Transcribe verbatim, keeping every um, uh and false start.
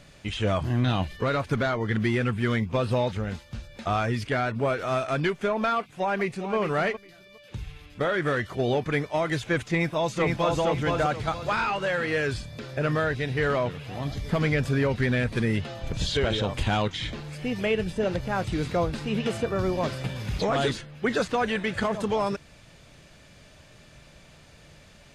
show. I know. Right off the bat, we're going to be interviewing Buzz Aldrin. Uh, he's got, what, uh, a new film out? Fly Me to the Moon, right? Very, very cool. Opening August fifteenth. Also, buzz aldrin dot com. Wow, there he is. An American hero coming into the Opie and Anthony special couch. Steve made him sit on the couch. He was going, Steve, he can sit wherever he wants. Well, I just, we just thought you'd be comfortable on the